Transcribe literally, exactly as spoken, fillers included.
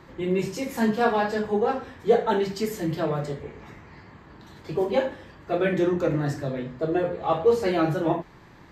ये निश्चित संख्यावाचक होगा या अनिश्चित संख्यावाचक होगा। ठीक हो गया, कमेंट जरूर करना इसका भाई, तब मैं आपको सही आंसर वहां